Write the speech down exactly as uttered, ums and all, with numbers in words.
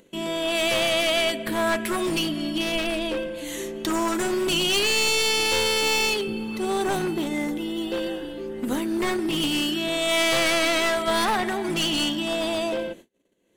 காற்றும் நீயே தோடும் நீ துரும்பில் நீ வண்ணம் நீயே வானும் நீயே